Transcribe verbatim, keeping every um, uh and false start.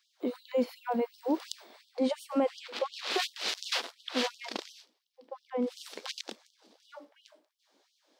je vais faire avec vous. Déjà, il faut mettre une porte. On va mettre une porte à une porte.